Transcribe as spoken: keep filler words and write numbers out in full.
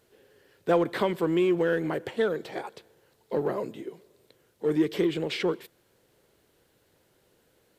That would come from me wearing my parent hat around you, or the occasional short